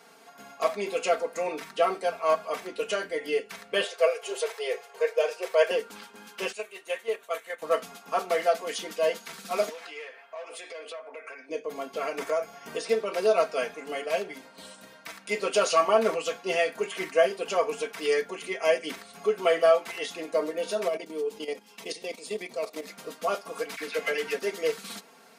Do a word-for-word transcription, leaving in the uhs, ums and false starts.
अपनी त्वचा को टोन जानकर आप अपनी त्वचा के लिए बेस्ट कलर चुन सकती है। खरीदारी से पहले टेस्टर के जरिए परखे प्रोडक्ट। हर महिला को स्किन टाइप अलग होती है और उसी के अनुसार प्रोडक्ट खरीदने पर मनचाहा निखार स्किन पर नजर आता है। कुछ महिलाएं भी की त्वचा सामान्य हो सकती है, कुछ की ड्राई त्वचा हो सकती है, कुछ की ऑयली, कुछ महिलाओं की स्किन कॉम्बिनेशन वाली भी होती है। इसलिए किसी भी कॉस्मेटिक उत्पाद को खरीदने से पहले ये देख ले